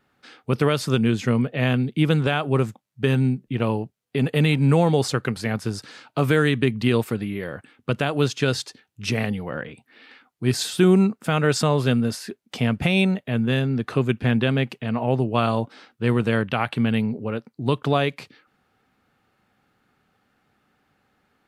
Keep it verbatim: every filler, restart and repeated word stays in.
with the rest of the newsroom. And even that would have been, you know, in any normal circumstances, a very big deal for the year. But that was just January. We soon found ourselves in this campaign and then the COVID pandemic, and all the while they were there documenting what it looked like.